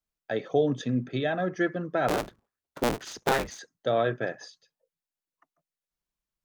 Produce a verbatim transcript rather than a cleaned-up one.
a haunting piano-driven ballad called Space Divest.